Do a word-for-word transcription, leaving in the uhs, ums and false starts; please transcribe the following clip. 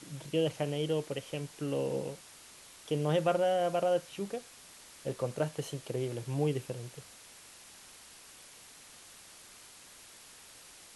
Río de Janeiro, por ejemplo, que no es Barra, Barra de Tijuca, el contraste es increíble, es muy diferente.